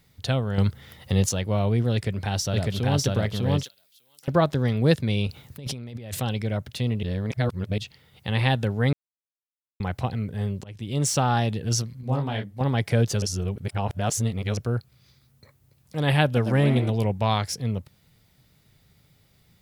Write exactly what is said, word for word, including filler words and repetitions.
hotel room, and it's like, well, we really couldn't pass that we up. Couldn't so pass that up. So once I brought the ring with me, thinking maybe I'd find a good opportunity there. And I had the ring in my and, and like the inside. This is one of my one of my coats has the the golf that's in it and it goes zipper. And I had the, the ring, ring in the little box in the